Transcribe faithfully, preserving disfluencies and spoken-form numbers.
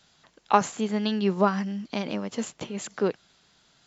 or seasoning you want and it will just taste good